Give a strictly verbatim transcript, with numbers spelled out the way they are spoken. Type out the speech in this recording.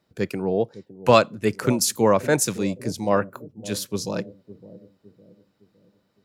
pick and roll, but they couldn't score offensively because Mark just was like